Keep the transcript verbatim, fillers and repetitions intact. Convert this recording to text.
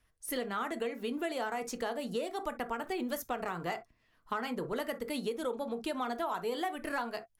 சில நாடுகள் விண்வெளி ஆராய்ச்சிக்காக ஏகப்பட்ட பணத்தை இன்வெஸ்ட் பண்றாங்க. ஆனா இந்த உலகத்துக்கு எது ரொம்ப முக்கியமானதோ அதையெல்லாம் விட்டுறாங்க.